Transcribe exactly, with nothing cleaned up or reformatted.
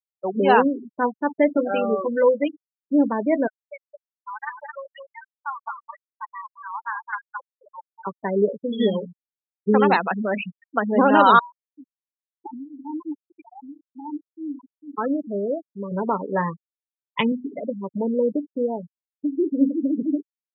Đúng Thế chưa? sau sắp xếp thông tin thì Ờ, không logic. Nhưng mà bà biết là nó đã là rồi rồi nhá. Sau đó có những bạn nào nó là là đọc hiểu, đọc tài liệu không hiểu. Xong nó Vì bảo mọi người mọi người nó nó ngỏ. bảo nói như thế mà nó bảo là anh chị đã được học môn logic chưa?